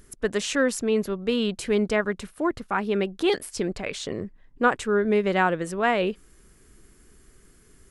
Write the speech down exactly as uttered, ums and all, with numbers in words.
but the surest means will be to endeavor to fortify him against temptation, not to remove it out of his way.